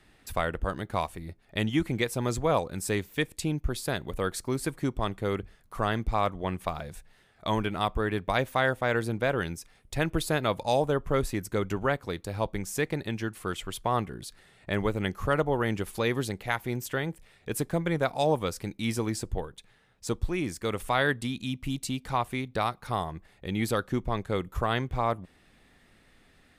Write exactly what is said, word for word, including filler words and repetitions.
It's Fire Department Coffee, and you can get some as well and save fifteen percent with our exclusive coupon code crime pod fifteen. Owned and operated by firefighters and veterans, ten percent of all their proceeds go directly to helping sick and injured first responders. And with an incredible range of flavors and caffeine strength, it's a company that all of us can easily support. So please go to fire dept coffee dot com and use our coupon code crime pod.